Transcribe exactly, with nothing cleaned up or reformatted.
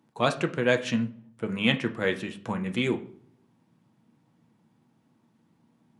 Cost of production from the enterpriser's point of view.